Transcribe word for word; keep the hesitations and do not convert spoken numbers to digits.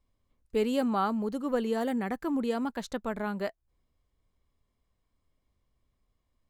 பெரியம்மா முதுகு வலியால நடக்க முடியாம கஷ்டப்படுறாங்க.